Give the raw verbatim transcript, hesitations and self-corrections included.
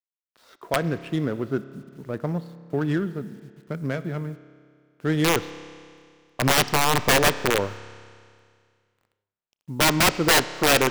It's quite an achievement. Was it like almost four years? That, Matthew, how many? Three years. A marathon felt like four. But much of that credit